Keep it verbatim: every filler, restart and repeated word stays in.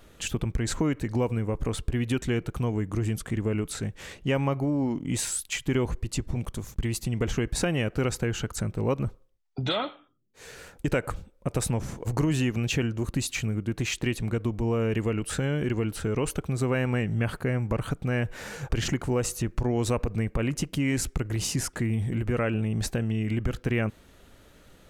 что там происходит, и главный вопрос, приведет ли это к новой грузинской революции. Я могу из четырех-пяти пунктов привести небольшое описание, а ты расставишь акценты, ладно? Да. Итак, от основ. В Грузии в начале двухтысячных, в две тысячи третьем году была революция, революция РОС, так называемая, мягкая, бархатная. Пришли к власти прозападные политики с прогрессистской, либеральной, местами либертариан.